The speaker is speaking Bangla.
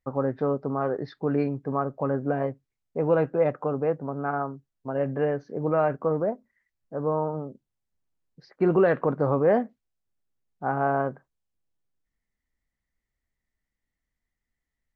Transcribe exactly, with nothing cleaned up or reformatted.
করেছো, তোমার স্কুলিং, তোমার কলেজ লাইফ, এগুলো একটু অ্যাড করবে, তোমার নাম, তোমার অ্যাড্রেস, এগুলো অ্যাড করবে এবং স্কিল গুলো অ্যাড করতে হবে। আর